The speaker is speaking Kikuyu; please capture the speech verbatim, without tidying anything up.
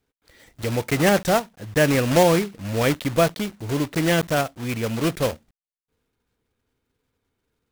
Jomo Kenyatta, Daniel Moi, Mwai Kibaki, Uhuru Kenyatta, William Ruto.